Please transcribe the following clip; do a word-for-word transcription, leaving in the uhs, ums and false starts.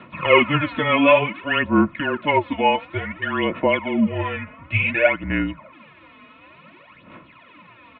Uh, they're just going to allow it forever. Caritas of Austin here at five oh one Dean Avenue.